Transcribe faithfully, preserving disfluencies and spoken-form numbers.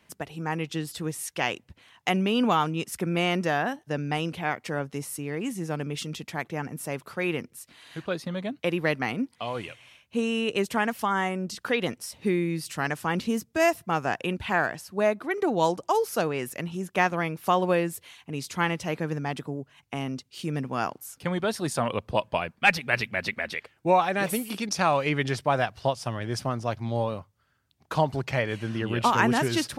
but he manages to escape. And meanwhile, Newt Scamander, the main character of this series, is on a mission to track down and save Credence. Who plays him again? Eddie Redmayne. Oh, yep. He is trying to find Credence, who's trying to find his birth mother in Paris, where Grindelwald also is, and he's gathering followers and he's trying to take over the magical and human worlds. Can we basically sum up the plot by magic, magic, magic, magic? Well, and yes. I think you can tell even just by that plot summary, this one's like more complicated than the original. Oh, and that's which was, just